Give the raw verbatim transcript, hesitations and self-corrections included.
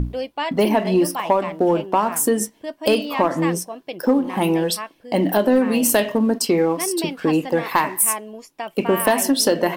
They have used cardboard boxes, egg cartons, coat hangers, and other recycled materials to create their hats. A professor said the